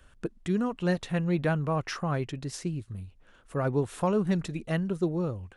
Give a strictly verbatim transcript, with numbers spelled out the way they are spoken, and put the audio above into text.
But do not let Henry Dunbar try to deceive me, for I will follow him to the end of the world,